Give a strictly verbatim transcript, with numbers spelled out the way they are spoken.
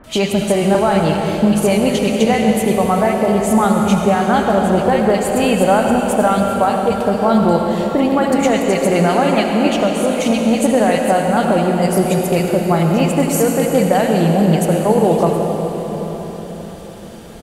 В честных соревнованиях Миксия Мишник Челябинский помогает талисману чемпионата развлекать гостей из разных стран в парке Тэквондо. Принимать участие в соревнованиях Мишка Сочник не собирается, однако юные сочинские тэквондисты все-таки дали ему несколько уроков.